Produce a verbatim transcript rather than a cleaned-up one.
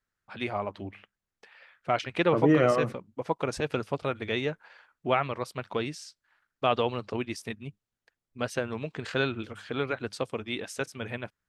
عليها على طول. فعشان كده بفكر طبيعي اه. اسافر بفكر اسافر الفتره اللي جايه، واعمل راس مال كويس بعد عمر طويل يسندني مثلا. وممكن خلال خلال رحله السفر دي استثمر هنا